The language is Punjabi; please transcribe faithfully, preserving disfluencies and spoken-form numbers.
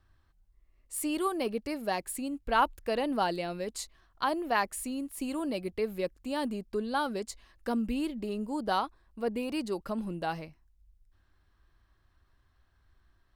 ਸੀਰੋਨੈਗੇਟਿਵ ਵੈਕਸੀਨ ਪ੍ਰਾਪਤ ਕਰਨ ਵਾਲਿਆਂ ਵਿੱਚ ਅਣ ਵੈਕਸੀਨ ਸੀਰੋਨੈਗੇਟਿਵ ਵਿਅਕਤੀਆਂ ਦੀ ਤੁਲਨਾ ਵਿੱਚ ਗੰਭੀਰ ਡੇਂਗੂ ਦਾ ਵਧੇਰੇ ਜੋਖਮ ਹੁੰਦਾ ਹੈ।